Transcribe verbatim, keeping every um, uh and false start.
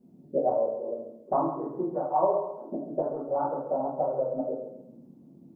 Genau. Kampf ist sicher auch das Resultat des Tatsache, dass man das